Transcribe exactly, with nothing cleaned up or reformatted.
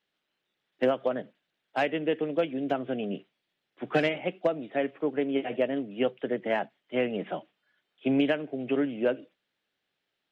백악관은 바이든 대통령과 윤 당선인이 북한의 핵과 미사일 프로그램이 야기하는 위협들에 대한 대응에서 긴밀한 공조를